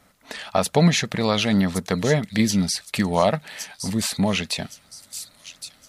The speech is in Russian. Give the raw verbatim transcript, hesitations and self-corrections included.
А с помощью приложения вэ тэ бэ Business кью ар вы сможете